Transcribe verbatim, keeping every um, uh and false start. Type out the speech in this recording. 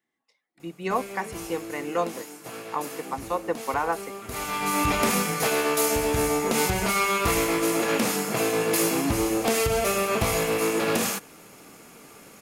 Vivió casi siempre en Londres, aunque pasó temporadas en